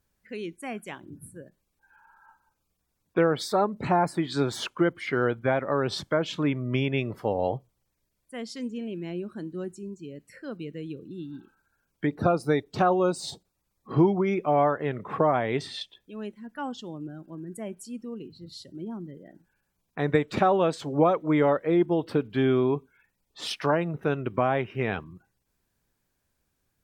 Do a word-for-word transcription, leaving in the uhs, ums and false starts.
可以再讲一次。There are some passages of Scripture that are especially meaningful. 在圣经里面有很多经节特别的有意义。Because they tell us who we are in Christ. 因为它告诉我们我们在基督里是什么样的人。And they tell us what we are able to do strengthened by Him.